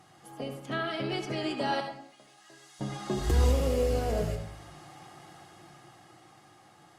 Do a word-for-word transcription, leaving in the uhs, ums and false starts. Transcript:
This time it's really done.